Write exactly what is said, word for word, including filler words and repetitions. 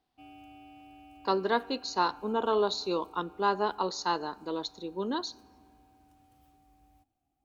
Caldrà fixar una relació amplada-alçada de les tribunes.